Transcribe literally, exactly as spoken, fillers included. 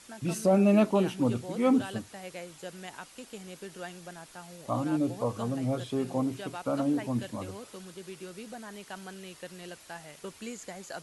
Biz Nakam seninle ne ठीक है, मुझे konuşmadık बहुत biliyor बुरा musun? लगता है गाइस जब मैं आपके कहने पे ड्राइंग बनाता हूँ और आप Tahmin et बहुत कम bakalım. लाइक Her करते şeyi हो। जब konuştuk. आप Ben कम iyi लाइक करते konuşmadım. हो तो मुझे वीडियो भी बनाने का मन नहीं करने लगता है। तो प्लीज गाइस